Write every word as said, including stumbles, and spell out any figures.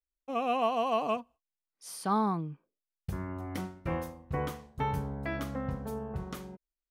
Ah. Song.